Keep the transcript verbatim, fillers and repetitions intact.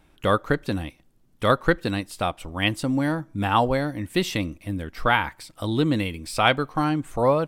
Dark Kryptonite. Dark Kryptonite stops ransomware, malware, and phishing in their tracks, eliminating cybercrime, fraud,